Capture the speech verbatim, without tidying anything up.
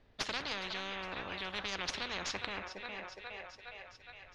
Australia, yo, yo vivía en Australia, así que, así que, así que, así que, así que.